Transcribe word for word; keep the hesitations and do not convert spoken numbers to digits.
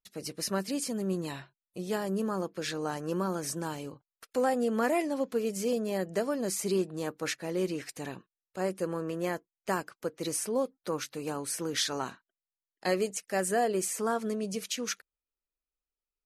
Господи, посмотрите на меня. Я немало пожила, немало знаю. В плане морального поведения довольно средняя по шкале Рихтера. Поэтому меня так потрясло то, что я услышала. А ведь казались славными девчушками.